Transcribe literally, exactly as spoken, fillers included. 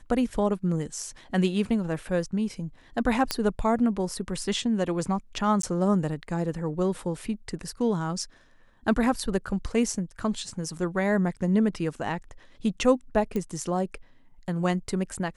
But he thought of Mliss, and the evening of their first meeting, and perhaps with a pardonable superstition that it was not chance alone that had guided her wilful feet to the schoolhouse, and perhaps with a complacent consciousness of the rare magnanimity of the act, he choked back his dislike and went to McSnack